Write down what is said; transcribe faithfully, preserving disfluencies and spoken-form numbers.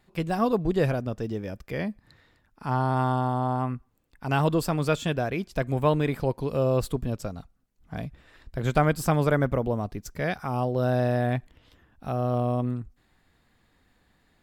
Keď náhodou bude hrať na tej deviatke a, a náhodou sa mu začne dariť, tak mu veľmi rýchlo uh, stupne cena. Hej? Takže tam je to samozrejme problematické, ale um,